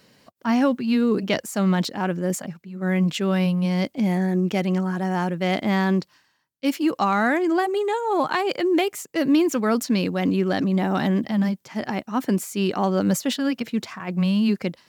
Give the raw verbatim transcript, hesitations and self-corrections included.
I hope you get so much out of this. I hope you are enjoying it and getting a lot out of it. And if you are, let me know. I it makes it means the world to me when you let me know. And and I te- I often see all of them, especially like if you tag me, you could